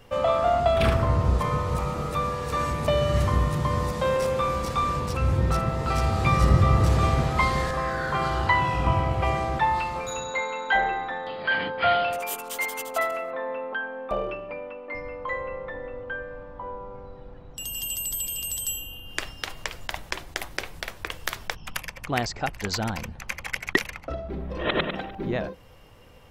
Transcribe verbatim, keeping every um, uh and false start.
Glass cup design. Yeah.